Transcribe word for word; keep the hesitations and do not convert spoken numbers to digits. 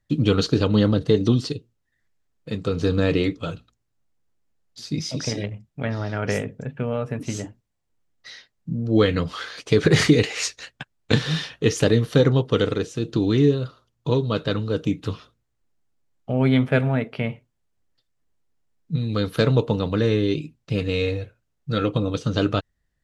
Yo no es que sea muy amante del dulce, entonces me daría igual. Sí, sí, Ok, sí. bueno, bueno, breve, estuvo sencilla. Bueno, ¿qué prefieres? ¿Estar enfermo por el resto de tu vida o matar un gatito? Uy, ¿enfermo de qué? Mm, enfermo, pongámosle tener, no lo pongamos tan salvaje.